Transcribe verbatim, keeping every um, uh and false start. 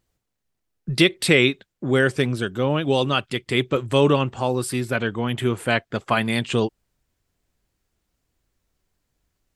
dictate where things are going. Well, not dictate, but vote on policies that are going to affect the financial